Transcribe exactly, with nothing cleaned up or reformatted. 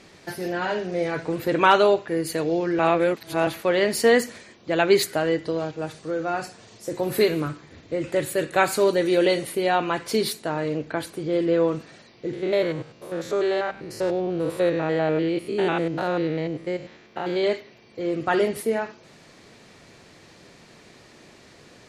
Nacional me ha confirmado que, según las forenses y a la vista de todas las pruebas, se confirma el tercer caso de violencia machista en Castilla y León. El primero fue Soria, el segundo fue Valladolid y, lamentablemente, ayer en Palencia